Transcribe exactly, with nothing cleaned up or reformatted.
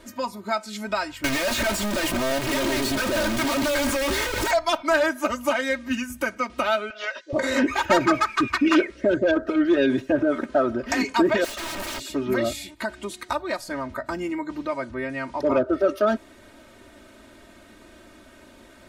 W ten sposób chyba coś wydaliśmy, wiesz? Chyba coś wydaliśmy. Te banery są zajebiste totalnie. Ja to wiem, ja naprawdę. Ej, a weź, weź kaktus, albo ja sobie mam kaktus. A nie, nie mogę budować, bo ja nie mam opa. Dobra, to to co?